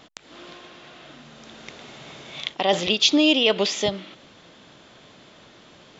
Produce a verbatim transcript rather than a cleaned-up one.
различные ребусы